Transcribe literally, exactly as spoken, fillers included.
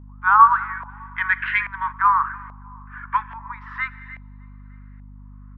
value in the kingdom of God. But what we seek